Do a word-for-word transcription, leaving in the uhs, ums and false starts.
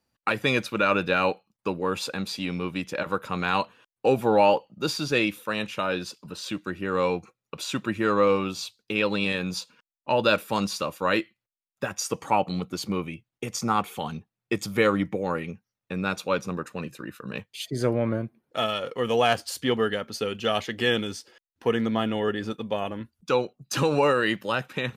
I think it's without a doubt the worst M C U movie to ever come out. Overall, this is a franchise of a superhero, of superheroes, aliens, all that fun stuff, right? That's the problem with this movie. It's not fun. It's very boring. And that's why it's number twenty-three for me. She's a woman. Uh, or the last Spielberg episode, Josh, again, is putting the minorities at the bottom. Don't don't worry. Black Panther